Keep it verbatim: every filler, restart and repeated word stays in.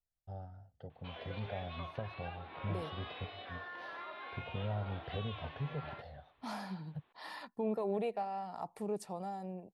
아 쪼끔 계기가 있어서 그런 네. 식이 되면 그 공허함이 배를 덮을 것 같아요. 뭔가 우리가 앞으로 전환